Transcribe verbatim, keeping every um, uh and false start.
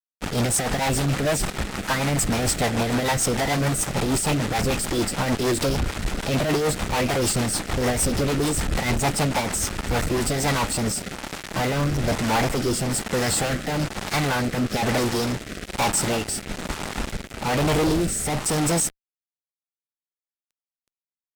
In a surprising twist, Finance Minister Nirmala Sitharaman's recent budget speech on Tuesday introduced alterations to the Securities Transaction Tax for futures and options, along with modifications to the short-term and long-term capital gain tax rates. Ordinarily, such changes